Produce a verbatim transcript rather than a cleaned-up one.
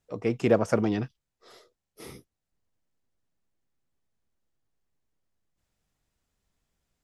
Ok, ¿qué irá a pasar mañana?